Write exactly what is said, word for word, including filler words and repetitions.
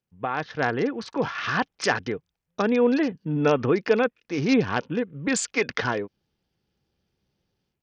बाख्राले उसको हात चाट्यो अनि उनले नधोइकन त्यही हातले बिस्किट खायो।